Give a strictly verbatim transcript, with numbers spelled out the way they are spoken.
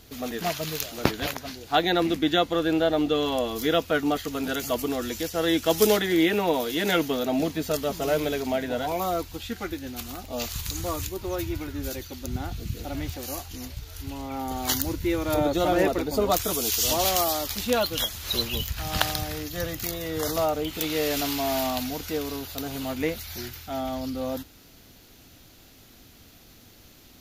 ಬಂದಿದೆ ಹಾಗೆ ನಮ್ದು ಬಿಜಾಪುರದಿಂದ ನಮ್ದು ವೀರಪ್ಪ ಹೆಡ್ ಮಾಸ್ಟರ್ ಬಂದಿದ್ದಾರೆ ಕಬ್ಬು ನೋಡ್ಲಿಕ್ಕೆ. ಸರ್ ಈ ಕಬ್ಬು ನೋಡಿ ಏನು ಏನ್ ಹೇಳ್ಬೋದು? ನಮ್ಮ ಮೂರ್ತಿ ಸರ್ ಸಲಹೆ ಮೇಲೆ ಮಾಡಿದ್ದಾರೆ. ಬಹಳ ಖುಷಿ ಪಟ್ಟಿದ್ದೆ ನಾನು. ತುಂಬಾ ಅದ್ಭುತವಾಗಿ ಬೆಳೆದಿದ್ದಾರೆ ಕಬ್ಬನ್ನ ರಮೇಶ್ ಅವರು. ಮೂರ್ತಿಯವರ ಸ್ವಲ್ಪ ಹತ್ರ ಬನ್ನಿ ಸರ್. ಬಹಳ ಖುಷಿ ಆಗ್ತದೆ. ಇದೇ ರೀತಿ ಎಲ್ಲ ರೈತರಿಗೆ ನಮ್ಮ ಮೂರ್ತಿಯವರು ಸಲಹೆ ಮಾಡ್ಲಿ. ಒಂದು